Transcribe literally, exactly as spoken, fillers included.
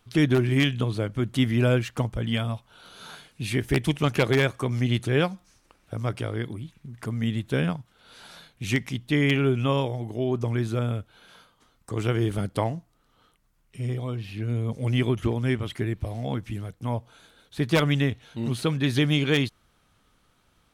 de Lille, dans un petit village campagnard. J'ai fait toute ma carrière comme militaire. Enfin, ma carrière, oui, comme militaire. J'ai quitté le Nord, en gros, dans les uns, quand j'avais vingt ans. Et je, on y retournait parce que les parents, et puis maintenant, c'est terminé. Mmh. Nous sommes des émigrés.